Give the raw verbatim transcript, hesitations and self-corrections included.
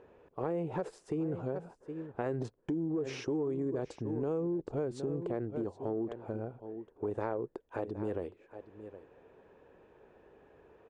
I have seen her, and do assure you that no person can behold her without admiration.